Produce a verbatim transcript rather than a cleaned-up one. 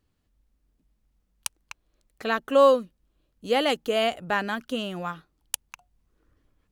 Klaklo yɛlɛkɛ bana kɛwa.